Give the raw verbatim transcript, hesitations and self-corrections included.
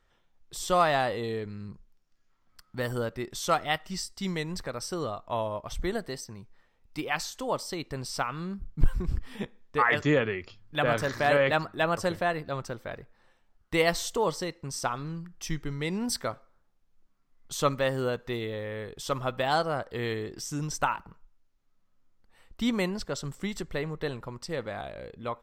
så er øh, hvad hedder det, så er de, de mennesker der sidder og, og spiller Destiny, det er stort set den samme. Nej, det er det ikke. Lad mig tale færdig. Lad, lad mig tale okay. færdig. Lad mig tale færdig. Det er stort set den samme type mennesker, som hvad hedder det, øh, som har været der øh, siden starten. De mennesker, som free-to-play-modellen kommer til at være øh, lok-